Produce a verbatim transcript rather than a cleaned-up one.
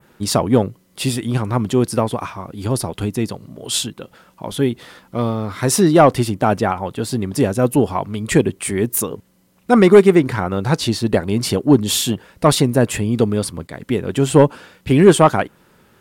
你少用，其实银行他们就会知道说啊，以后少推这种模式的。好，所以呃还是要提醒大家，就是你们自己还是要做好明确的抉择。那玫瑰 Giving 卡呢，它其实两年前问世到现在权益都没有什么改变的，就是说平日刷卡